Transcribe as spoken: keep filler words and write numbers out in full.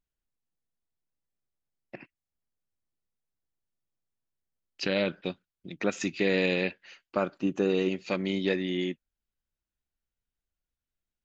Certo, le classiche partite in famiglia di...